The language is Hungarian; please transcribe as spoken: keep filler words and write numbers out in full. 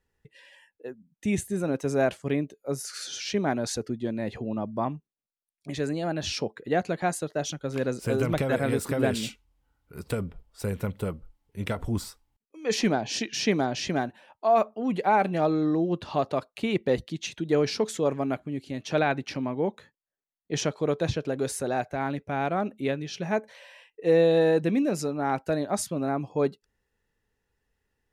tíz-tizenöt ezer forint, az simán össze tud jönni egy hónapban, és ez nyilván ez sok. Egy átlag háztartásnak azért ez, ez megterhelő tud lenni. Több, szerintem több. Inkább húsz. Simán, simán, simán. A, úgy árnyalódhat a kép egy kicsit, ugye, hogy sokszor vannak mondjuk ilyen családi csomagok, és akkor ott esetleg össze lehet állni páran, ilyen is lehet. De mindazonáltal én azt mondanám, hogy